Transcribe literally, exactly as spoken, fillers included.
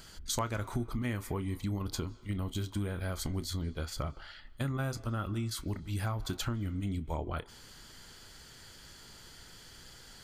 So I got a cool command for you if you wanted to, you know, just do that, have some widgets on your desktop. And last but not least would be how to turn your menu bar white.